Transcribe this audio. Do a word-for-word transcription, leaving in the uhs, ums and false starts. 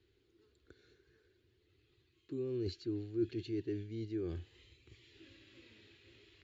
полностью выключи это видео